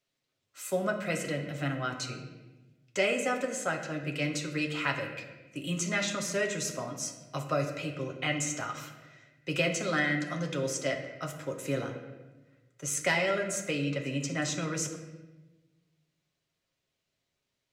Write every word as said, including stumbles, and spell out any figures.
Former President of Vanuatu. Days after the cyclone began to wreak havoc, the international surge response of both people and stuff began to land on the doorstep of Port Vila. The scale and speed of the international response